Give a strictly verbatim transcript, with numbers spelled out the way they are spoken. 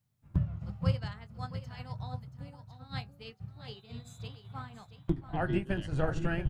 La Cueva has won the title all the title times they've played in the state final. Our defense is our strength.